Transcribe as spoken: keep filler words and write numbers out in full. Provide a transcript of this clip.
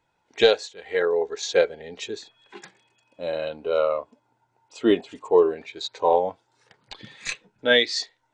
just a hair over seven inches and uh, three and three quarter inches tall. Nice